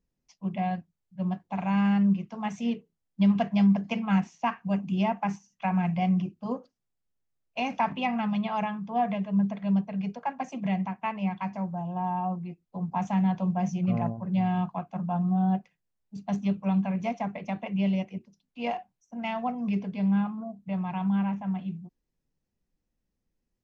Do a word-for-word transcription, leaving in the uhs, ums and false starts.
udah gemeteran gitu, masih nyempet-nyempetin masak buat dia pas Ramadan gitu. Eh, tapi yang namanya orang tua udah gemeter-gemeter gitu kan pasti berantakan ya, kacau balau gitu. Tumpah sana, tumpah sini, dapurnya kotor banget. Terus pas dia pulang kerja capek-capek dia lihat itu, dia senewen gitu, dia ngamuk, dia marah-marah sama ibu.